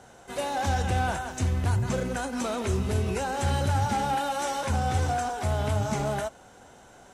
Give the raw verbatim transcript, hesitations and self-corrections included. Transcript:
Tak pernah mau mengalah.